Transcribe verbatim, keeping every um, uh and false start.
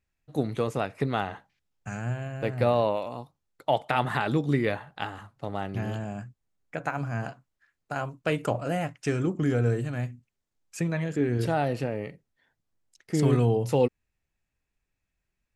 กลุ่มโจรสลัดขึ้นมาอ่แล้วาก็ออกตามหาลูกเรืออ่าประมาณอ่านี้ก็ตามหาตามไปเกาะแรกเจอลูกเรือเลยใช่ไหมซึ่งนั่นก็คือใช่ใช่คือโซโลโซ